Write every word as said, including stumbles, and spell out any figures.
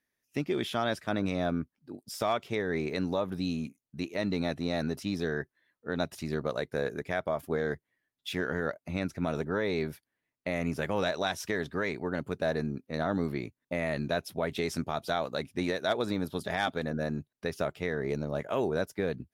I think it was Sean S. Cunningham saw Carrie and loved the the ending at the end, the teaser, or not the teaser, but like the, the cap off where she, her hands come out of the grave. And he's like, oh, that last scare is great. We're going to put that in, in our movie. And that's why Jason pops out. Like the, that wasn't even supposed to happen. And then they saw Carrie and they're like, oh, that's good.